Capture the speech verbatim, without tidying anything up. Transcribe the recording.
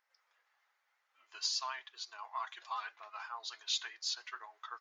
The site is now occupied by the housing estate centered on Kirk.